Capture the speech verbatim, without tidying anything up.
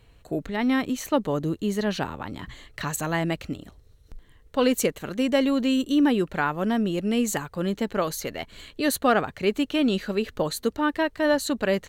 okupljanja i slobodu izražavanja, kazala je McNeil. Policija tvrdi da ljudi imaju pravo na mirne i zakonite prosvjede i osporava kritike njihovih postupaka kada su pred